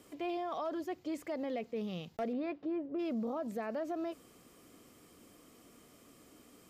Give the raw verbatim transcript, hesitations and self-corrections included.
हैं और उसे किस करने लगते हैं और ये किस भी बहुत ज्यादा समय